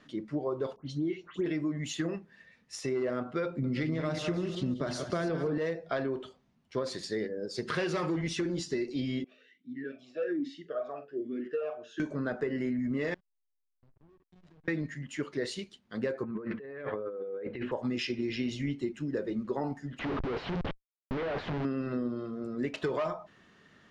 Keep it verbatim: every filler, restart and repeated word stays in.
Et pour Dorpigné, une révolution, c'est un peu une génération qui ne passe pas le relais à l'autre. Tu vois, c'est très involutionniste. Et, et il le disait aussi, par exemple, pour Voltaire, ceux qu'on appelle les Lumières, une culture classique. Un gars comme Voltaire euh, a été formé chez les Jésuites et tout, il avait une grande culture classique, mais à son lectorat,